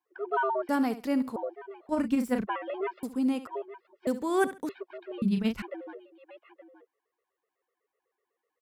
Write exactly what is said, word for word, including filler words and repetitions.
गोबाव जानाय ट्रेनखौ हर गेजेर बारलायना सफैनायखौ जोबोद उसुखुथुयै नेबाय थादोंमोन।